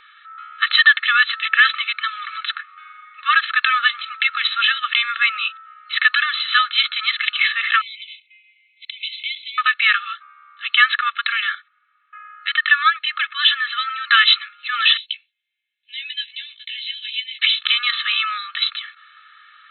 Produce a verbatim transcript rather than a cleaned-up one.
Отсюда открывается прекрасный вид на Мурманск. Город, в котором Валентин Пикуль служил во время войны, и с которым связал действия нескольких своих романов, в том числе самого первого – «Океанского патруля». Этот роман Пикуль позже назвал неудачным, юношеским, но именно в нем отразил военные впечатления своей молодости.